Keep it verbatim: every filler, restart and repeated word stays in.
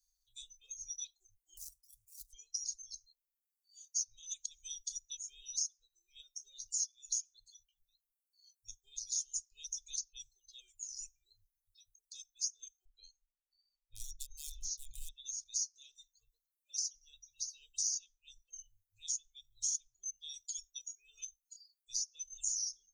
Vivendo a vida com gosto dos verdes mesmo. Semana que vem, quinta-feira, a sabedoria traz o silêncio da quietude. Depois lições práticas para encontrar o equilíbrio, muito importante nesta época. Ainda mais o segredo da felicidade. Assim diante, nós teremos sempre, então, resumindo, segunda e quinta-feira, estamos juntos